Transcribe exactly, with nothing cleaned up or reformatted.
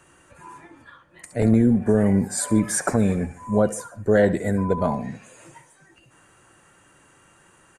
A new broom sweeps clean what's bred in the bone.